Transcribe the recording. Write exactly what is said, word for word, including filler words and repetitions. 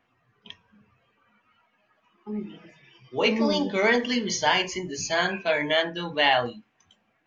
Wakeling currently resides in the San Fernando Valley.